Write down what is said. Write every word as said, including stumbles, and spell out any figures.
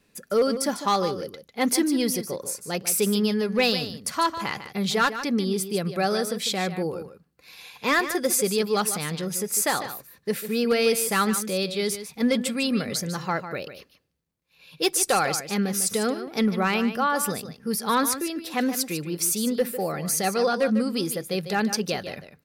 Ode to Hollywood, and to musicals like Singing in the Rain, Top Hat, and Jacques Demy's The Umbrellas of Cherbourg, and to the city of Los Angeles itself, the freeways, sound stages, and the dreamers in the heartbreak. It stars Emma Stone and Ryan Gosling, whose on-screen chemistry we've seen before in several other movies that they've done together.